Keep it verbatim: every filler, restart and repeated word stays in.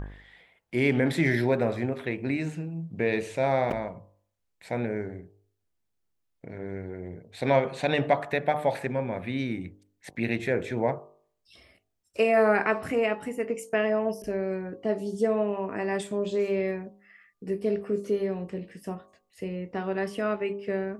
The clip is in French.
Et même si je jouais dans une autre église, ben ça, ça ne, euh, ça n'a- ça n'impactait pas forcément ma vie spirituelle, tu vois. Et euh, après, après cette expérience, euh, ta vision, elle a changé euh, de quel côté en quelque sorte? C'est ta relation avec, euh,